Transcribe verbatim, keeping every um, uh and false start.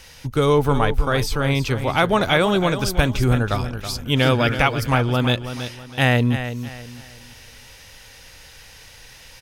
go over my price range of what I want. I only wanted to spend two hundred dollars. You know, like that was my limit. And